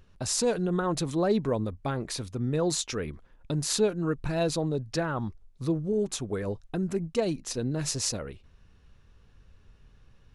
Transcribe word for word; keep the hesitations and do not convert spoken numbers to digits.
A certain amount of labour on the banks of the mill stream and certain repairs on the dam, the water wheel and the gate are necessary.